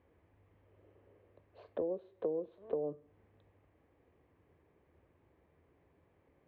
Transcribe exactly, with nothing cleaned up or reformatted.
сто сто сто